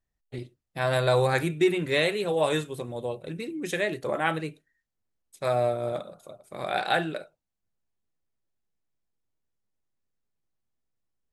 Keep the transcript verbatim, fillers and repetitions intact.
إيه؟ يعني لو هجيب بيلينج غالي هو هيظبط الموضوع ده، البيلينج مش غالي، طب انا اعمل ايه؟ ف... ف... فقال